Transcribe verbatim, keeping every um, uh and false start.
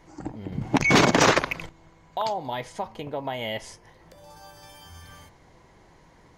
Mm. Oh my fucking god, my ass.